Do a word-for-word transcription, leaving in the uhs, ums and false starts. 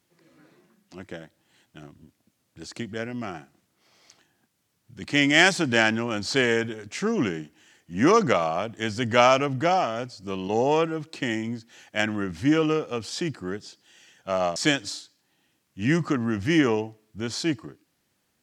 Okay. Now, just keep that in mind. The king answered Daniel and said, truly, your God is the God of gods, the Lord of kings, and revealer of secrets, uh, since you could reveal this secret.